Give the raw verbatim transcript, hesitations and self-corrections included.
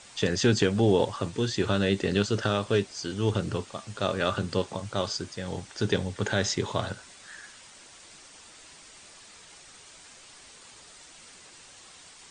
选秀节目我很不喜欢的一点就是它会植入很多广告，然后很多广告时间，我这点我不太喜欢。